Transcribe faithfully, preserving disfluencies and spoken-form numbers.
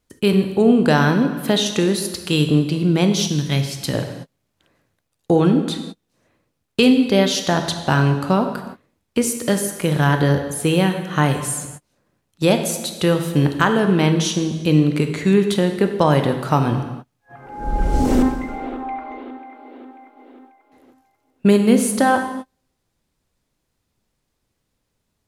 in Ungarn verstößt gegen die Menschenrechte. Und in der Stadt Bangkok ist es gerade sehr heiß. Jetzt dürfen alle Menschen in gekühlte Gebäude kommen. Minister